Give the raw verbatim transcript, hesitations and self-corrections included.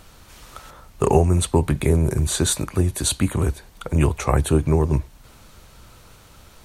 The omens will begin insistently to speak of it, and you'll try to ignore them.